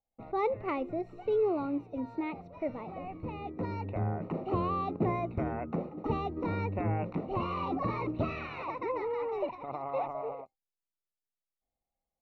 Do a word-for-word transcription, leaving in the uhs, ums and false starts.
Fun prizes, sing-alongs, and snacks provided. Peg Plus Cat. Peg Plus Cat. Peg Plus Cat. Peg Plus Cat.